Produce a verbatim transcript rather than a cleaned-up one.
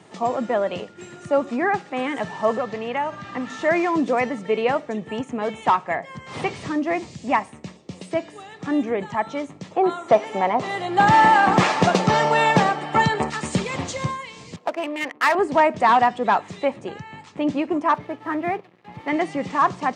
ability. So if you're a fan of Jogo Bonito, I'm sure you'll enjoy this video from Beast Mode Soccer. six hundred, yes, six hundred touches in six minutes. Okay man, I was wiped out after about fifty. Think you can top six hundred? Send us your top touches.